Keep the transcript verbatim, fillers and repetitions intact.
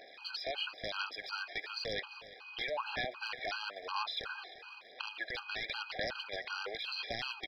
such things because you don't have the guy on the roster. You're going to make a prospect, which is fine.